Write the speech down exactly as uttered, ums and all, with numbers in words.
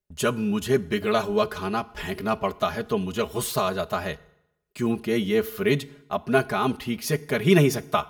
جب مجھے بگڑا ہوا کھانا پھینکنا پڑتا ہے تو مجھے غصہ آ جاتا ہے کیونکہ یہ فریج اپنا کام ٹھیک سے کر ہی نہیں سکتا۔